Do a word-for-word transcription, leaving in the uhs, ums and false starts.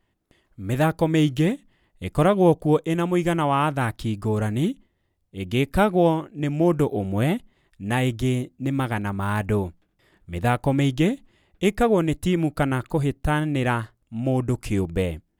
Mĩthako mĩingĩ ĩkoragwo kuo ĩna mũigana wa athaki ngũrani, ĩngĩkagwo nĩ mũndũ ũmwe na ĩngĩ nĩ magana ma andũ. Mĩthako mĩingĩ ĩkagwo nĩ timu kana kũhĩtanĩra mũndũ kĩũmbe.